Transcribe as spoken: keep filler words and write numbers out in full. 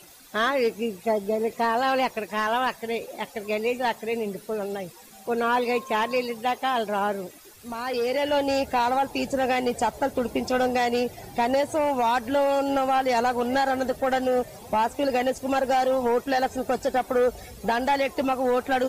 కాలువలు ఎక్కడ కాలువ అక్కడే, ఎక్కడ గలీజులు అక్కడే నిండిపోయి ఉన్నాయి. ఓ నాలుగైదు సార్లు వెళ్ళిన దాకా వాళ్ళు రారు. మా ఏరియాలోని కాలువలు తీర్చడం కానీ, చెత్తలు తుడిపించడం కానీ, కనీసం వార్డులో ఉన్న వాళ్ళు ఎలాగ ఉన్నారన్నది కూడా వాసుపల్లి గణేష్ కుమార్ గారు ఓట్లు ఎలక్షన్కి వచ్చేటప్పుడు దండాలు ఎట్టి మాకు ఓట్లు అడుగు